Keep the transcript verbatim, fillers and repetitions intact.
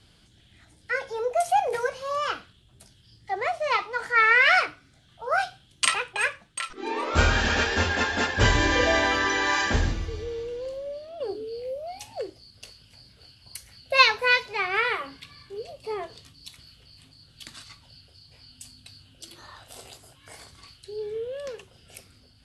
อิ่มก็เส้นดูแท้แต่ไม่แสบนะคะโอ๊ยดักดักแสบคักจ้าค่ะ